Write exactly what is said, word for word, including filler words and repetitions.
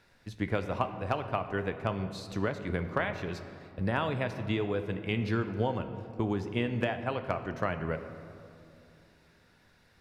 It's because the, the helicopter that comes to rescue him crashes, and now he has to deal with an injured woman who was in that helicopter trying to rescue.